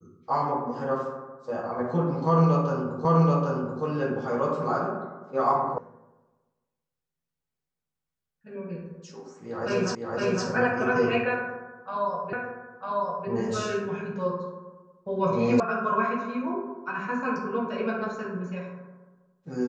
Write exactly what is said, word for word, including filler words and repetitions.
أعمق بحيرة في في- على كل مقارنة مقارنة بكل البحيرات في العالم، هي أعمق. حلو جدا. شوفي عايزة طيب تس- عايزة طيب تسألي هسألك في إيه كمان تاني؟ حاجة. اه ب- اه بالنسبة ماشي. للمحيطات، هو في ايه ماشي. أكبر واحد فيهم؟ أنا حاسة إن كلهم تقريبا نفس المساحة.